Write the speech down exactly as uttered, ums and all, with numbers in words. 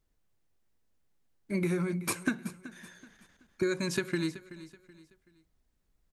جامد. كده اتنين صفر ليك.